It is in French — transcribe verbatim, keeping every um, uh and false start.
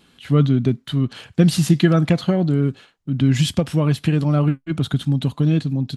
tu vois, de, d'être tout- même si c'est que vingt-quatre heures, de, de juste pas pouvoir respirer dans la rue parce que tout le monde te reconnaît, tout le monde te